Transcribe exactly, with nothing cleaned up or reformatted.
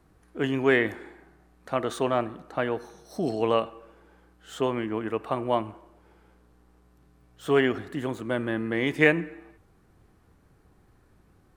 因为他的受难，他又复活了，所以我们有有了盼望。所以弟兄姊妹们，每一天